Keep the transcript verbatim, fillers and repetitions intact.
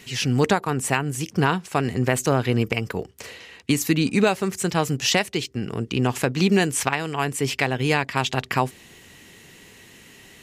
Mutterkonzern Signa von Investor René Benko. Wie es für die über fünfzehntausend Beschäftigten und die noch verbliebenen zweiundneunzig Galeria Karstadt Kauf